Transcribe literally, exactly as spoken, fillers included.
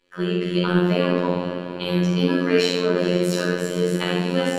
Click the unavailable and immigration-related services at U S